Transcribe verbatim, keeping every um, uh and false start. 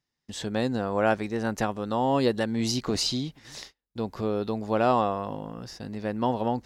une semaine, euh, voilà, avec des intervenants. Il y a de la musique aussi. Donc, euh, donc voilà, euh, c'est un événement vraiment